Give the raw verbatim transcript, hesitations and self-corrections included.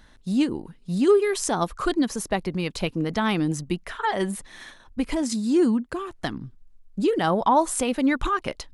You, you yourself couldn't have suspected me of taking the diamonds because, because you'd got them. You know, all safe in your pocket.